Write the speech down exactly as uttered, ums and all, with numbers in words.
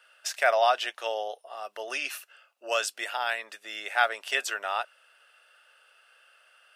eschatological uh, belief was behind the having kids or not.